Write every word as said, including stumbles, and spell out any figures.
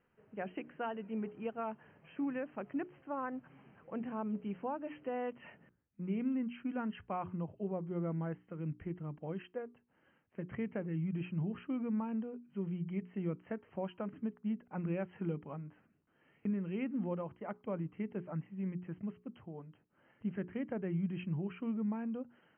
ja, Schicksale, die mit ihrer Schule verknüpft waren, und haben die vorgestellt. Neben den Schülern sprachen noch Oberbürgermeisterin Petra Breustedt, Vertreter der jüdischen Hochschulgemeinde sowie G C J Z-Vorstandsmitglied Andreas Hillebrand. In den Reden wurde auch die Aktualität des Antisemitismus betont. Die Vertreter der jüdischen Hochschulgemeinde